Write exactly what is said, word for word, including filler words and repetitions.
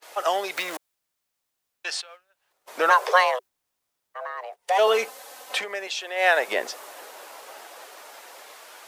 Not only be Minnesota, they're not playing. They're not in Philly. Too many shenanigans.